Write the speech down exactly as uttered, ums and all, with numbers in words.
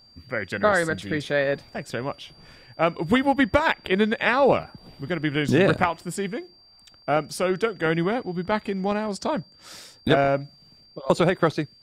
Very generous. Very much indeed. Appreciated. Thanks very much. Um, we will be back in an hour. We're going to be doing some yeah. rip outs this evening. Um, so don't go anywhere. We'll be back in one hour's time. Yep. Um, also, hey, Krusty.